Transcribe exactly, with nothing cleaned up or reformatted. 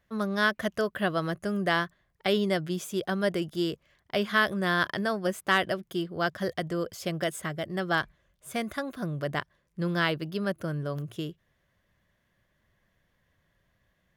ꯃꯉꯥ ꯈꯠꯇꯣꯛꯈ꯭ꯔꯕ ꯃꯇꯨꯡꯗ ꯑꯩꯅ ꯚꯤ ꯁꯤ ꯑꯃꯗꯒꯤ ꯑꯩꯍꯥꯛꯅ ꯑꯅꯧꯕ ꯁ꯭ꯇꯥꯔꯠ-ꯑꯞꯀꯤ ꯋꯥꯈꯜ ꯑꯗꯨ ꯁꯦꯝꯒꯠ ꯁꯥꯒꯠꯅꯕ ꯁꯦꯟꯊꯪ ꯐꯪꯕꯗ ꯅꯨꯡꯉꯥꯏꯕꯒꯤ ꯃꯇꯣꯟ ꯂꯣꯝꯈꯤ ꯫